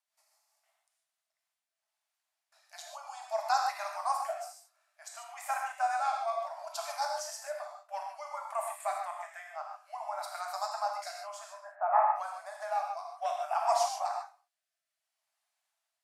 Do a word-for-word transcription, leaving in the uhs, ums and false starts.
Es muy, muy importante que lo conozcas. Estoy muy cerquita del agua, por mucho que gane el sistema, por muy buen profit factor que tenga, muy buena esperanza matemática, no sé dónde está el agua, el nivel del agua, cuando el agua suba.